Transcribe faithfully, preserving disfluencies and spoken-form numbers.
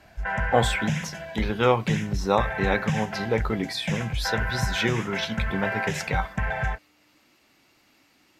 Ensuite, il réorganisa et agrandit la collection du Service géologique de Madagascar.